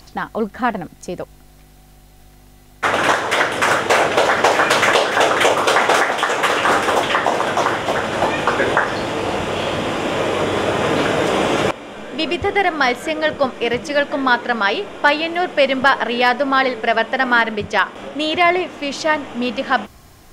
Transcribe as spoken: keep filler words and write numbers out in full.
ഉദ്ഘാടനം ചെയ്തു. വിവിധതരം മത്സ്യങ്ങൾക്കും ഇറച്ചികൾക്കും മാത്രമായി പയ്യന്നൂർ പെരുമ്പ റിയാദ് മാളിൽ പ്രവർത്തനമാരംഭിച്ച നീരാളി ഫിഷ് ആൻഡ് മീറ്റ് ഹബ്